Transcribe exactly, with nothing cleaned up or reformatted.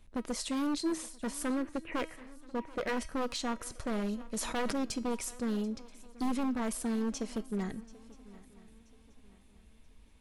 But the strangeness of some of the tricks which the earthquake shocks play is hardly to be explained even by scientific men.